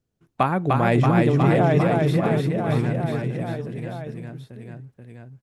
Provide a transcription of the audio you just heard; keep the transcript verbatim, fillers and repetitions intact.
pago mais de mais de reais, reais, reais, reais, reais, reais, tá ligado? Tá ligado? Tá ligado?